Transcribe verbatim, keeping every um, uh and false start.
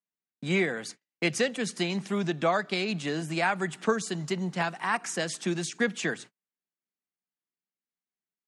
years. It's interesting, through the Dark Ages, the average person didn't have access to the Scriptures.